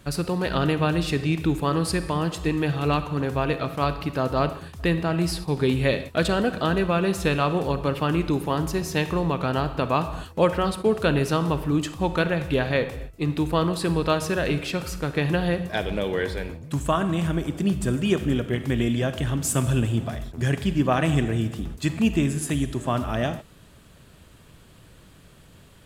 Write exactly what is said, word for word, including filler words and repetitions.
रियासतों में आने वाले शदीद तूफानों से पाँच दिन में हलाक होने वाले अफराद की तादाद तैंतालीस हो गई है। अचानक आने वाले सैलाबों और बर्फानी तूफान से सैकड़ों मकानात तबाह और ट्रांसपोर्ट का निज़ाम मफलूज होकर रह गया है। इन तूफानों से मुतासिरा एक शख्स का कहना है, तूफान ने हमें इतनी जल्दी अपनी लपेट में ले लिया कि हम संभल नहीं पाए। घर की दीवारें हिल रही थी जितनी तेजी से ये तूफान आया।